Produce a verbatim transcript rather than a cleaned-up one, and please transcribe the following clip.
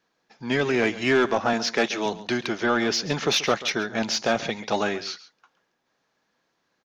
nearly a year behind schedule due to various infrastructure and staffing delays.